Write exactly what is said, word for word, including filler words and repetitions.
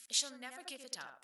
She'll never give it up.